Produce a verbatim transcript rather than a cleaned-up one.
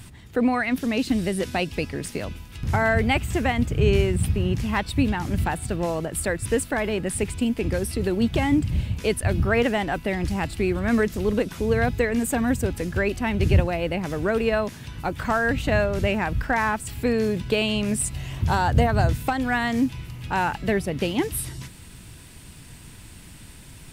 For more information, visit Bike Bakersfield. Our next event is the Tehachapi Mountain Festival that starts this Friday the sixteenth and goes through the weekend. It's a great event up there in Tehachapi. Remember, it's a little bit cooler up there in the summer, so it's a great time to get away. They have a rodeo, a car show, they have crafts, food, games, uh, they have a fun run, uh, there's a dance.